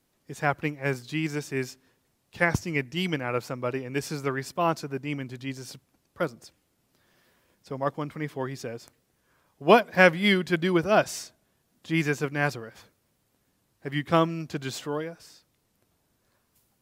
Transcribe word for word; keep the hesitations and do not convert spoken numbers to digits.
is happening as Jesus is casting a demon out of somebody, and this is the response of the demon to Jesus' presence. So Mark one twenty-four, he says, "What have you to do with us, Jesus of Nazareth? Have you come to destroy us?